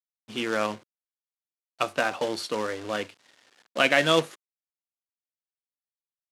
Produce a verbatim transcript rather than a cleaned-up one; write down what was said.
hero of that whole story. Like, like I know